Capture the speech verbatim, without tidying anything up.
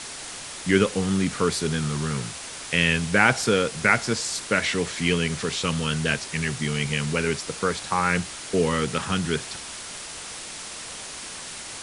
You're the only person in the room. And that's a that's a special feeling for someone that's interviewing him, whether it's the first time or the hundredth time.